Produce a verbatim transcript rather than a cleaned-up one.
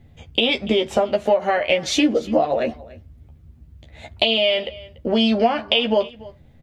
it did something for her and she was bawling. And we weren't able